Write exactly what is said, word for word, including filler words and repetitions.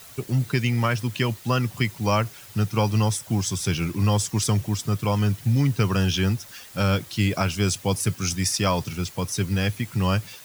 um bocadinho mais do que é o plano curricular natural do nosso curso, ou seja, o nosso curso é um curso naturalmente muito abrangente, uh, que às vezes pode ser prejudicial, outras vezes pode ser benéfico, não é?